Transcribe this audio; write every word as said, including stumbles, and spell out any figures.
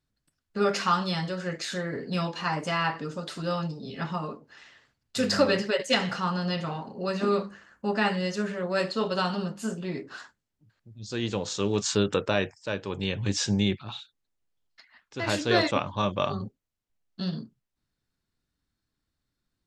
比如说常年就是吃牛排加比如说土豆泥，然后就特别嗯，特别健康的那种，我就我感觉就是我也做不到那么自律。这一种食物吃的再再多，你也会吃腻吧？这但还是要是对于转换吧。嗯嗯。